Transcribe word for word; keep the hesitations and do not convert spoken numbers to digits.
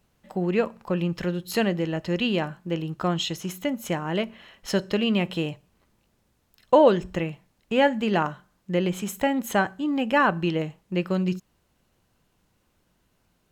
Mercurio, con l'introduzione della teoria dell'inconscio esistenziale, sottolinea che, oltre e al di là dell'esistenza innegabile dei condizioni